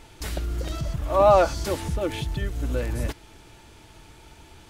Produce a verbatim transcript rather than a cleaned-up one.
Oh, I feel so stupid laying here.